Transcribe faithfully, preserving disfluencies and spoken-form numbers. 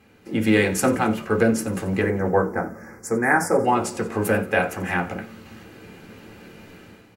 E V A and sometimes prevents them from getting their work done. So NASA wants to prevent that from happening.